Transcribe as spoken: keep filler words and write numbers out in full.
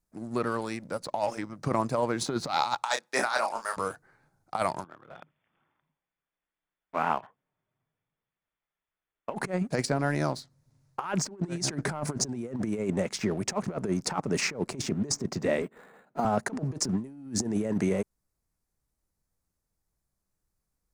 literally that's all he would put on television. So it's, I, I, and I don't remember, I don't remember that. Wow. Okay. Takes down Ernie Els. Odds to win the Eastern Conference in the N B A next year. We talked about the top of the show in case you missed it today. Uh, a couple bits of news in the N B A.